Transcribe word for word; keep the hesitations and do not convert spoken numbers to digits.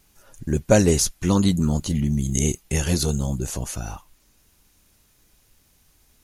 Le palais splendidement illuminé et résonnant de fanfares.